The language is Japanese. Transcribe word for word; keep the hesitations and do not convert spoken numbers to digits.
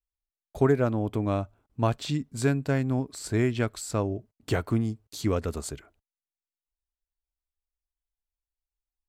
これらの音が街全体の静寂さを逆に際立たせる。